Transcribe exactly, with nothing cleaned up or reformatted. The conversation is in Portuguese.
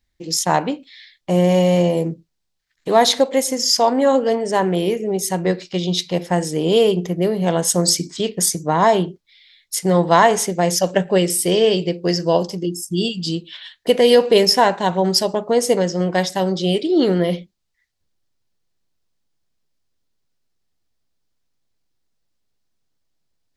sabe? É, eu acho que eu preciso só me organizar mesmo e saber o que que a gente quer fazer, entendeu? Em relação se fica, se vai, se não vai, se vai só para conhecer e depois volta e decide. Porque daí eu penso, ah, tá, vamos só para conhecer, mas vamos gastar um dinheirinho, né?